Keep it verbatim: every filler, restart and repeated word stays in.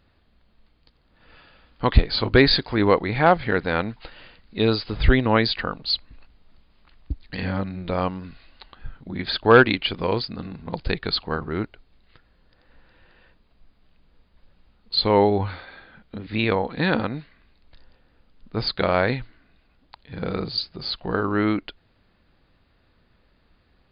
Okay, so basically what we have here then is the three noise terms. And um, we've squared each of those, and then we'll take a square root. So V O N, this guy, is the square root